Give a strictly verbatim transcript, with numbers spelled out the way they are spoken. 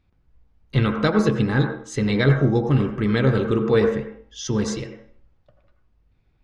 En octavos de final, Senegal jugó con el primero del grupo F, Suecia.